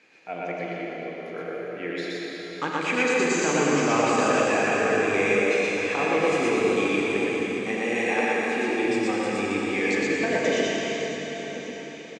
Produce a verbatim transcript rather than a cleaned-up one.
I don't think they can look for years. I'm curious when someone drops out at that early age, how they feel immediately, and then after a few weeks, months, and even years, is it kind of